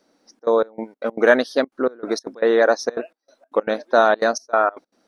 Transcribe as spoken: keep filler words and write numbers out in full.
Esto es un, es un gran ejemplo de lo que se puede llegar a hacer con esta alianza